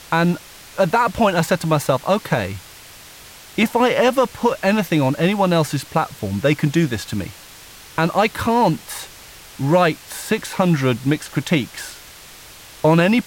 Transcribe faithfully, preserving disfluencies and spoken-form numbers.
And at that point, I said to myself, okay, if I ever put anything on anyone else's platform, they can do this to me. And I can't write six hundred mixed critiques on any